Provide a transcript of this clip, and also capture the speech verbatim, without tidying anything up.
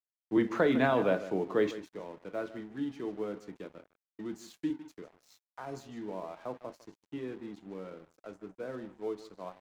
We pray now, therefore, gracious God, that as we read your word together, you would speak to us as you are. Help us to hear these words as the very voice of our